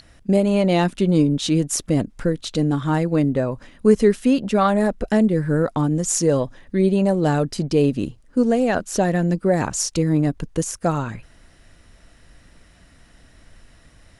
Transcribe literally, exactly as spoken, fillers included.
Many an afternoon she had spent perched in the high window, with her feet drawn up under her on the sill, reading aloud to Davy, who lay outside on the grass, staring up at the sky.